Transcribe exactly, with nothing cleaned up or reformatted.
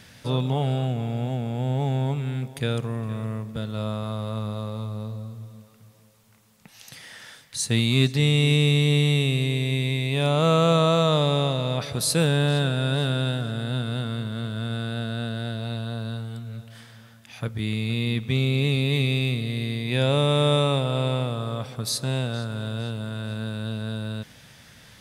ظلوم كربلاء سيدي يا حسين حبيبي يا حسين